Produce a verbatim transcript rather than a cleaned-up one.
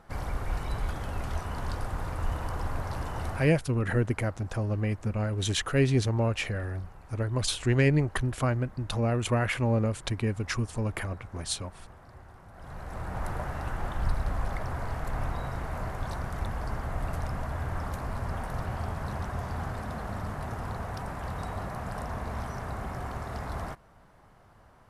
I afterward heard the captain tell the mate that I was as crazy as a March hare, and that I must remain in confinement until I was rational enough to give a truthful account of myself.